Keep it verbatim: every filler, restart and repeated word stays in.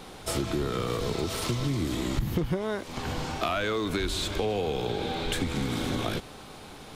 The girl for me. I owe this all to you.